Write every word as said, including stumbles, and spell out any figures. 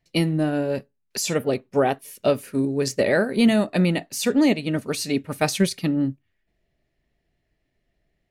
in the sort of like breadth of who was there. You know, I mean, certainly at a university, professors can